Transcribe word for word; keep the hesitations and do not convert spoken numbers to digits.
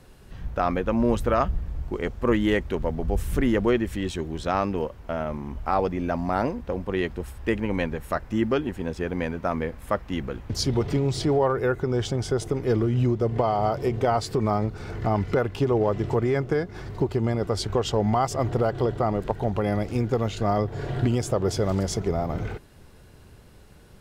Também está mostra que o projeto para o frio o edifício usando um, água de lamang, está um projeto tecnicamente factível e financeiramente também factível. Se você tem um seawater air conditioning system, ele ajuda a gasto um, per kilowatt de corrente, que também está se corso mais atraente também para a companhia internacional bem estabelecida na mesa aqui.